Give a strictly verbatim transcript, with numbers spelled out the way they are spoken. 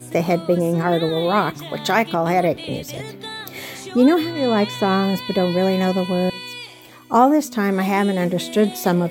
the Head Banging Heart Will Rock, which I call headache music. You know how you like songs but don't really know the words? All this time I haven't understood some of